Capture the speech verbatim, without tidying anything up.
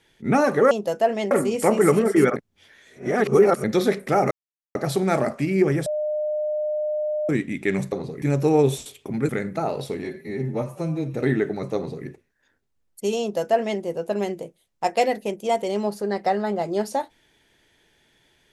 Nada que ver, Sí, totalmente, sí, Trump sí, es lo sí, mismo sí. libertad. Ya, oiga, entonces, claro, acá son narrativas y eso, y, y que no estamos hoy. Tiene a todos completamente enfrentados, oye, es bastante terrible como estamos ahorita. Sí, totalmente, totalmente. Acá en Argentina tenemos una calma engañosa